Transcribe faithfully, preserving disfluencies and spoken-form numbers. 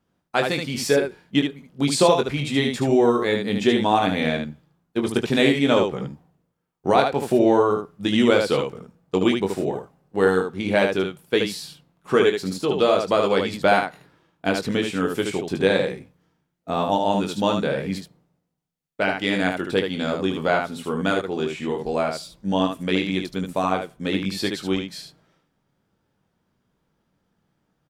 I think he said, you, we saw the P G A Tour and, and Jay Monahan. It was the Canadian Open right before the U S Open, the week before, where he had to face critics and still does. By the way, he's back as commissioner official today uh, on this Monday. He's back in after taking a leave of absence for a medical issue over the last month. Maybe it's been five, maybe six weeks.